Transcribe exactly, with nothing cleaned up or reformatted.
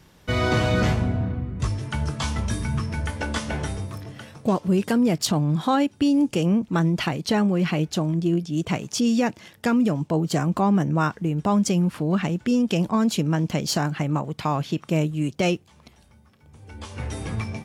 國會今日重開邊境問題，將會係重要議題之一。金融部長柯文話，聯邦政府喺邊境安全問題上係無妥協嘅餘地。